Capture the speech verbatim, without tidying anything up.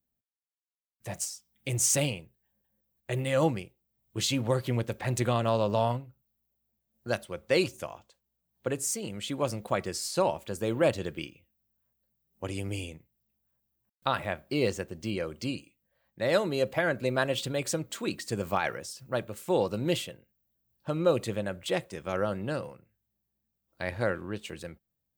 That's insane. And Naomi, was she working with the Pentagon all along? That's what they thought, but it seems she wasn't quite as soft as they read her to be. What do you mean? I have ears at the D O D. Naomi apparently managed to make some tweaks to the virus right before the mission. Her motive and objective are unknown. I heard Richard's imp-